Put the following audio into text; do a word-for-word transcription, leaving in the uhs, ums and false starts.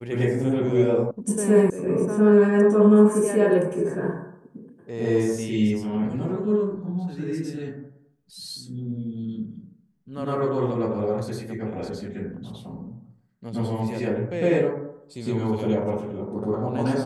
Proyectos de cuidado. Sí, sí, son eventos no oficiales quizás. Eh, sí, son- no recuerdo cómo se dice. mm, No No recuerdo recuerdo la la palabra palabra específica específica para para decir decir que que no son, no no son son oficiales, oficiales, pero pero sí me sí me gustaría gustaría practicar la cultura cultura japonesa. japonesa